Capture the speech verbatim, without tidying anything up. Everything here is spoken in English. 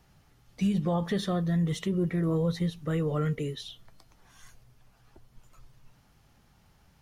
These boxes are then distributed overseas by volunteers.